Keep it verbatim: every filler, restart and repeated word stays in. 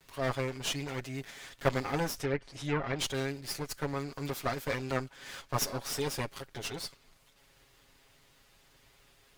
Sprache, Machine I D, kann man alles direkt hier einstellen. Die Slots kann man on the fly verändern, was auch sehr, sehr praktisch ist.